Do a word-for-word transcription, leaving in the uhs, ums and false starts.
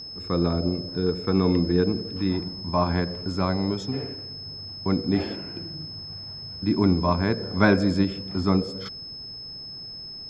verladen, äh, vernommen werden, die Wahrheit sagen müssen und nicht die Unwahrheit, weil sie sich sonst